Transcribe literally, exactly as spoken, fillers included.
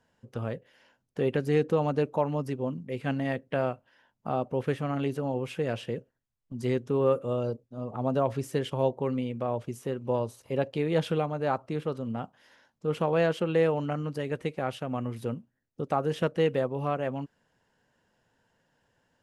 করতে হয়। তো এটা যেহেতু আমাদের কর্মজীবন, এখানে একটা প্রফেশনালিজম অবশ্যই আসে। যেহেতু আহ, আহ, আমাদের অফিসের সহকর্মী বা অফিসের বস এরা কেউই আসলে আমাদের আত্মীয় স্বজন না। তো সবাই আসলে অন্যান্য জায়গা থেকে আসা মানুষজন। তো তাদের সাথে ব্যবহার এমন